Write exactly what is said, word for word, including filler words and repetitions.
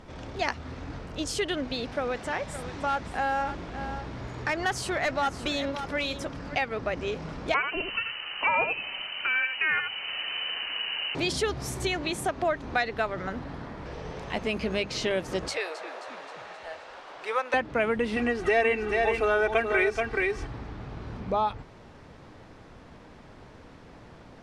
Yeah, it shouldn't be privatized, but uh, I'm not sure about being free to everybody. Yeah. We should still be supported by the government. I think a mixture of the two. Given that privatization is there in there most in other countries, countries, but